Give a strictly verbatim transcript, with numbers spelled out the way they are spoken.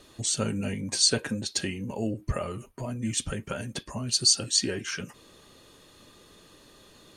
Also named Second Team All-Pro by Newspaper Enterprise Association.